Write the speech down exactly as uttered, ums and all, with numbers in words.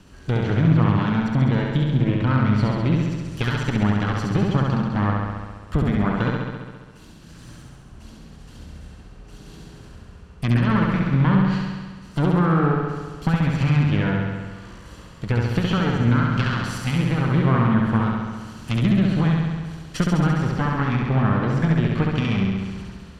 The Dragoons are online and it's going to eat into the economy, so at least gas getting wiped out, so this short-term power proving worth it. And now I think Monk overplaying his hand here, because Fisheye is not gas, and he's got a rebar on your front, and you just went triple Nexus bomb right in the corner. This is going to be a quick game.